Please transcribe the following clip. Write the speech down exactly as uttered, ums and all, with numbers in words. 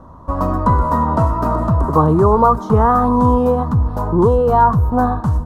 Твое молчание неясно,